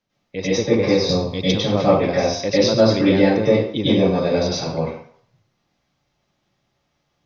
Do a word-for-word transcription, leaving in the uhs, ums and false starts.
Este queso, hecho en fábricas, es más brillante y de moderado sabor.